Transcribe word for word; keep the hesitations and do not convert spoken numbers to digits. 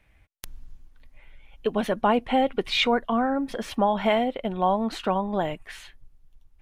It was a biped with short arms, a small head, and long, strong legs.